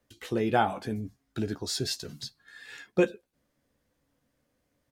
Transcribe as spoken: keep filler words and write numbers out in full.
played out in political systems. But